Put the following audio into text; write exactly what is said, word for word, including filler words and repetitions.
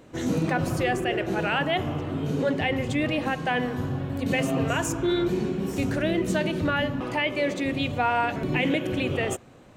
Gab es zuerst eine Parade und eine Jury hat dann die besten Masken gekrönt, sage ich mal. Teil der Jury war ein Mitglied des